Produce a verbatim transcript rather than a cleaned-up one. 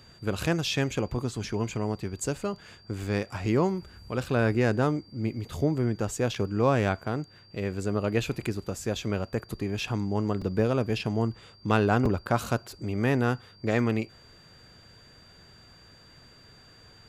ולכן השם של הפודקאסט הוא שיעורים שלא למדתי בבית ספר, והיום הולך להגיע אדם מתחום ומתעשייה שעוד לא היה כאן, וזה מרגש אותי כי זו תעשייה שמרתקת אותי, ויש המון מה לדבר עליה, ויש המון מה לנו לקחת ממנה, גם אם אני...